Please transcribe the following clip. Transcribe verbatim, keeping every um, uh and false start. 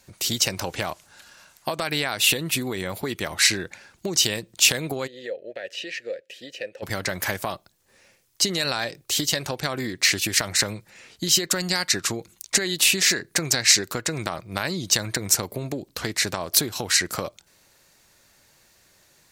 提前投票。澳大利亚选举委员会表示，目前全国已有五百七十个提前投票站开放。近年来，提前投票率持续上升，一些专家指出，这一趋势正在使各政党难以将政策公布推迟到最后时刻。